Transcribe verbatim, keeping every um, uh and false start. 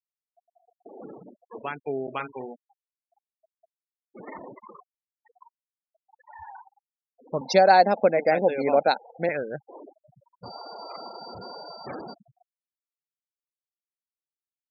บ้านปูบ้านปูผมเชื่อได้ถ้าคนในแก๊งผมมีรถอะไม่เออ